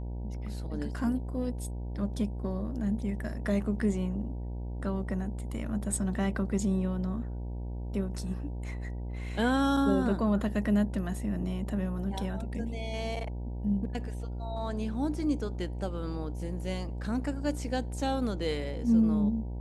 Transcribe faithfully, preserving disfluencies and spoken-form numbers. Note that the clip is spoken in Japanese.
そうですね。観光地は結構なんていうか外国人が多くなってて、またその外国人用の料金そうどこも高くなってますよね、食べ物系は特に。ね、うん、なんかその日本人にとって多分もう全然感覚が違っちゃうので、その